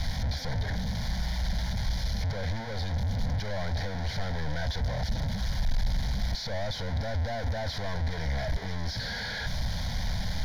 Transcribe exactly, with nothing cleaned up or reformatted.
something that he wasn't drawing Tatum's primary matchup often. So that's what, that, that, that's what I'm getting at, is